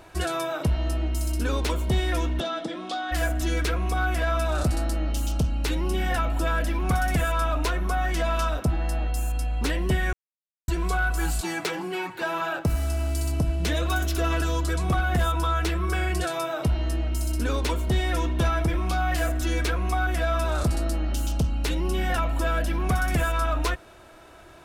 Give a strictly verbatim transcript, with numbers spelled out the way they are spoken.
Да, любовь неутомимая в тебе моя. Ты необходимая, мой моя. Мне необходимо без тебя никак. Девочка любимая, мани меня. Любовь неутомимая в тебе моя. Ты необходимая.